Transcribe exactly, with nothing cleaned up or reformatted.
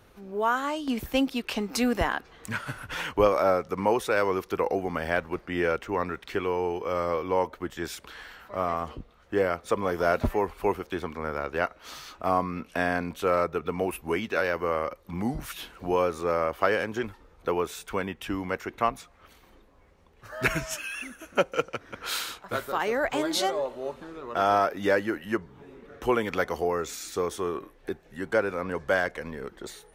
why you think you can do that? Well, uh, the most I ever lifted over my head would be a two hundred kilo uh, log, which is, uh, yeah, something like that, four fifty, something like that, yeah. Um, and uh, the, the most weight I ever moved was a fire engine. That was twenty-two metric tons. A fire engine? Uh, yeah, you, you're pulling it like a horse, so so it, you got it on your back and you just